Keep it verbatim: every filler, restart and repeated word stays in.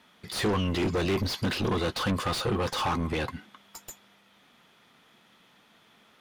Infektionen, die über Lebensmittel oder Trinkwasser übertragen werden.